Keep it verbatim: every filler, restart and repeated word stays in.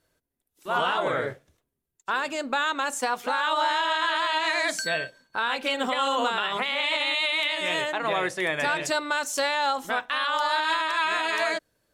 Flower. I can buy myself flowers. Got it. I can hold, hold my, my hand. hand. I don't know why we're singing that. Talk to myself for hours.